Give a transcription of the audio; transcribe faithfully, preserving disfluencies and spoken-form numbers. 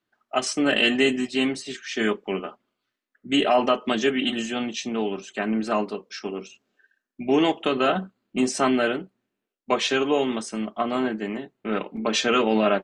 Aslında elde edeceğimiz hiçbir şey yok burada. Bir aldatmaca, bir illüzyonun içinde oluruz. Kendimizi aldatmış oluruz. Bu noktada insanların başarılı olmasının ana nedeni ve başarı olarak